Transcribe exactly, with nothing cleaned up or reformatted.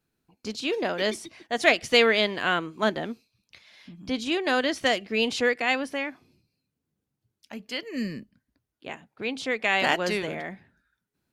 Did you notice? That's right, because they were in um, London. Mm-hmm. Did you notice that green shirt guy was there? I didn't. Yeah, green shirt guy that was dude. there.